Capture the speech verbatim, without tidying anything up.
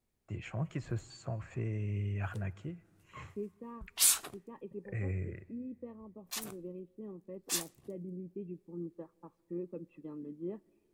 des gens qui se sont fait arnaquer. C'est ça, c'est ça, et c'est pour et... ça que c'est hyper important de vérifier en fait la fiabilité du fournisseur, parce que, comme tu viens de le dire,